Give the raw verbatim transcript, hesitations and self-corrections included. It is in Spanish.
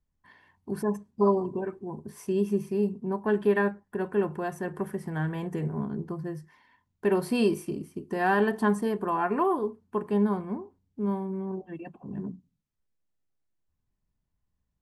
Usas todo el cuerpo. Sí, sí, sí. No cualquiera creo que lo puede hacer profesionalmente, ¿no? Entonces, pero sí, sí, si te da la chance de probarlo, ¿por qué no, no? No, no debería problema.